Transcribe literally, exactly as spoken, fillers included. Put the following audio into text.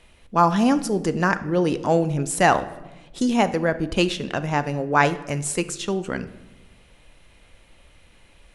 While Hansel did not really own himself, he had the reputation of having a wife and six children.